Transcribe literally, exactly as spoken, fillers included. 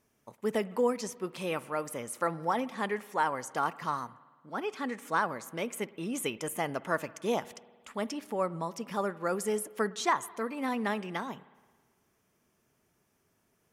with a gorgeous bouquet of roses from one eight hundred flowers dot com. one eight hundred flowers makes it easy to send the perfect gift. twenty-four multicolored roses for just thirty-nine ninety-nine.